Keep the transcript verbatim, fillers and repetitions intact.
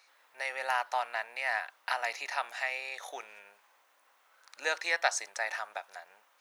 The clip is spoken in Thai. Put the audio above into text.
ในเวลาตอนนั้นเนี่ยอะไรที่ทำให้คุณเลือกที่จะตัดสินใจทำแบบนั้น